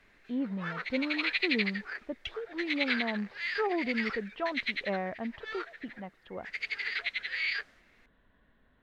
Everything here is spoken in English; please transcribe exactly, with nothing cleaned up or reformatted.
Evening at dinner in the saloon, the pea-green young man strolled in with a jaunty air and took his seat next to us.